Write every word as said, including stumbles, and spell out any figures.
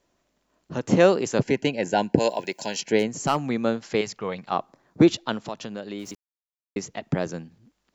Her tale is a fitting example of the constraints some women face growing up, which unfortunately is at present.